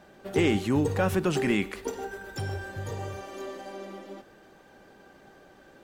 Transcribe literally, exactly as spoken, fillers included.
έι γιου κάθετος Greek.